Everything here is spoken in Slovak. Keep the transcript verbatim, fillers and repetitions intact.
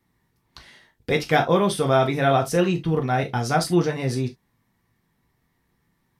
Peťka Orosová vyhrala celý turnaj a zaslúžene získala